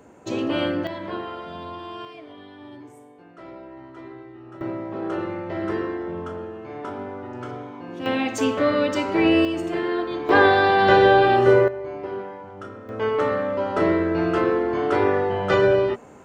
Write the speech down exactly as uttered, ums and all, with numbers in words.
In the highlands, thirty-four degrees down in Perth.